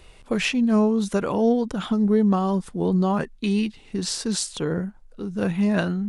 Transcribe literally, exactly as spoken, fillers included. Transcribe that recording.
For she knows that old hungry mouth will not eat his sister, the hen.